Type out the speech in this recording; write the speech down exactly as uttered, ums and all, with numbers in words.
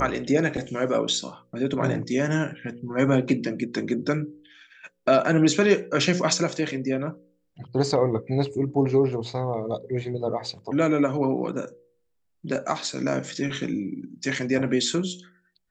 مع الانديانا كانت مرعبه قوي الصراحه، بدايته مع مم. الانديانا كانت مرعبه جدا جدا جدا. آه، انا بالنسبه لي شايفه احسن لاعب في تاريخ انديانا. كنت لسه اقول لك الناس بتقول بول جورج، بس انا لا، روجي ميلر احسن طبعا. لا لا لا، هو هو ده ده احسن لاعب في تاريخ ال- تاريخ انديانا بيسوس.